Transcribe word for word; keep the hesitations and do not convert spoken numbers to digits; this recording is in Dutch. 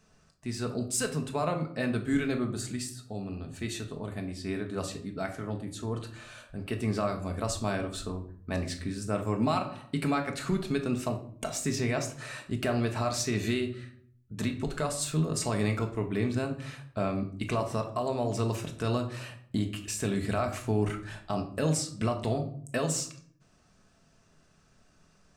Het is uh, ontzettend warm en de buren hebben beslist om een feestje te organiseren. Dus als je op de achtergrond iets hoort, een kettingzagen van Grasmaaier of zo, mijn excuses daarvoor. Maar ik maak het goed met een fantastische gast. Ik kan met haar cv drie podcasts vullen, dat zal geen enkel probleem zijn. Um, ik laat haar allemaal zelf vertellen. Ik stel u graag voor aan Els Bladon. Els.